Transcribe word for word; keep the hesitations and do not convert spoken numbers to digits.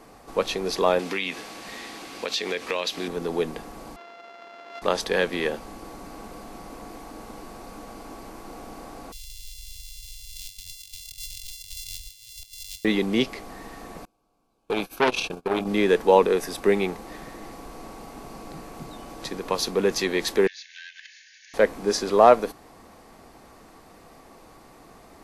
watching this lion breathe, watching that grass move in the wind. Nice to have you here. Very unique, very fresh and very new that Wild Earth is bringing to the possibility of experiencing. In fact, this is live. The